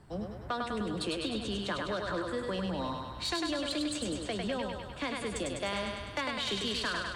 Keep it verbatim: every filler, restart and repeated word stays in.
帮助您决定及掌握投资规模。上游申请费用看似简单，但实际上